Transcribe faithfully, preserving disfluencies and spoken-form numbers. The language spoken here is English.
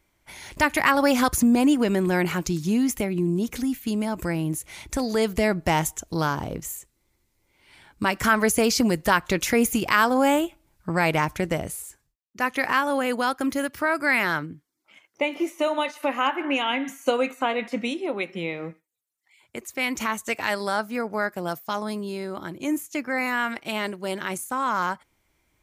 Doctor Alloway helps many women learn how to use their uniquely female brains to live their best lives. My conversation with Doctor Tracy Alloway right after this. Doctor Alloway, welcome to the program. Thank you so much for having me. I'm so excited to be here with you. It's fantastic. I love your work. I love following you on Instagram. And when I saw